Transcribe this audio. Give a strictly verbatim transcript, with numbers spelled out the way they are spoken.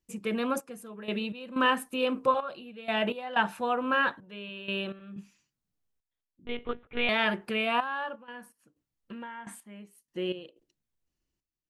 si tenemos que sobrevivir más tiempo, idearía la forma de, de pues, crear, crear más, más este,